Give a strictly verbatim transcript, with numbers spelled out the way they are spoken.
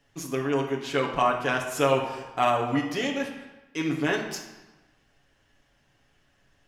This is the Real Good Show podcast. So uh, we did invent